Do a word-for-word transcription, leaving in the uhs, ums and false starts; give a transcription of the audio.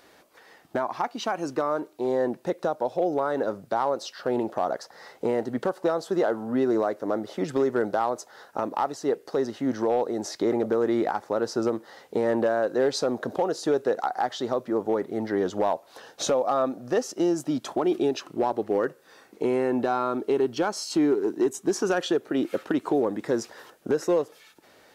Now, HockeyShot has gone and picked up a whole line of balance training products, and to be perfectly honest with you, I really like them. I'm a huge believer in balance. Um, obviously, it plays a huge role in skating ability, athleticism, and uh, there's some components to it that actually help you avoid injury as well. So um, this is the twenty inch wobble board, and um, it adjusts to. It's this is actually a pretty a pretty cool one, because this little